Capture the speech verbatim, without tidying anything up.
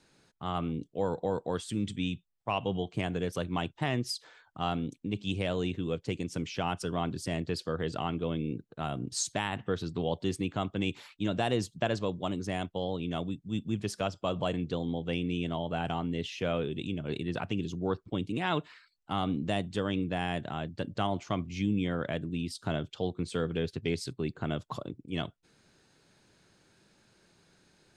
um, or or or soon to be probable candidates like Mike Pence, um, Nikki Haley, who have taken some shots at Ron DeSantis for his ongoing um, spat versus the Walt Disney Company. You know, that is that is but one example. You know, we, we we've discussed Bud Light and Dylan Mulvaney and all that on this show. It, you know, it is I think it is worth pointing out um, that during that uh, D- Donald Trump Junior at least kind of told conservatives to basically kind of, you know,